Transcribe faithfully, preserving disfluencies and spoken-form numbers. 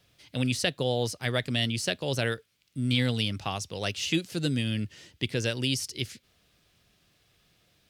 And when you set goals, I recommend you set goals that are nearly impossible. Like shoot for the moon, because at least if